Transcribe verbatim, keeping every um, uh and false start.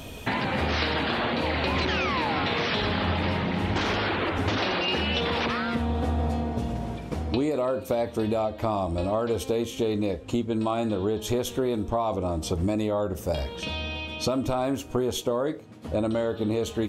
We at art factory dot com and artist H J Nick keep in mind the rich history and provenance of many artifacts, sometimes prehistoric and American history